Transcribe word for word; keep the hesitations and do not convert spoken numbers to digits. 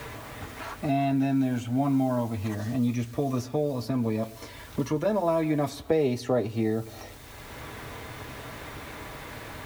And then there's one more over here, and you just pull this whole assembly up, which will then allow you enough space right here